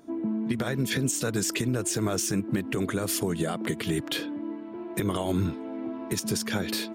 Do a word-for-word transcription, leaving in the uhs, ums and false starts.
Die beiden Fenster des Kinderzimmers sind mit dunkler Folie abgeklebt. Im Raum ist es kalt.